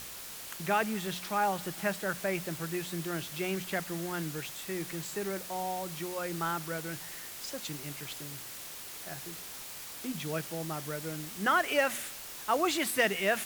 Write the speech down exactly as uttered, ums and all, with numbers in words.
God uses trials to test our faith and produce endurance. James chapter one, verse two, consider it all joy, my brethren. Such an interesting passage. Be joyful, my brethren. Not if, I wish it said if,